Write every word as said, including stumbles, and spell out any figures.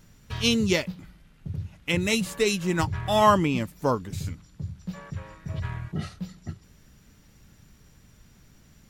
in yet, and they staging an army in Ferguson.